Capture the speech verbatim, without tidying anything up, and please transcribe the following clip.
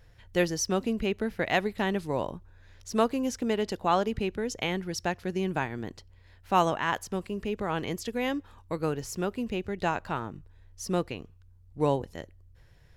There's a smoking paper for every kind of roll. Smoking is committed to quality papers and respect for the environment. Follow at Smoking Paper on Instagram or go to smoking paper dot com. Smoking. Roll with it.